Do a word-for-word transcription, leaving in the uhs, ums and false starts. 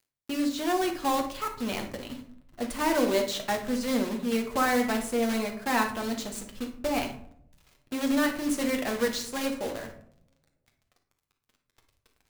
He was generally called Captain Anthony, a title which, I presume, he acquired by sailing a craft on the Chesapeake Bay. He was not considered a rich slaveholder.